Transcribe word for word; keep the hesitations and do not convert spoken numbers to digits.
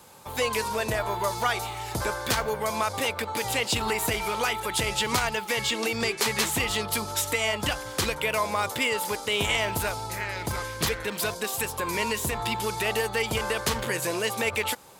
Fingers were never a right. The power of my pen could potentially save your life or change your mind. Eventually make the decision to stand up. Look at all my peers with their hands up. Victims of the system, innocent people dead or they end up in prison. Let's make a tr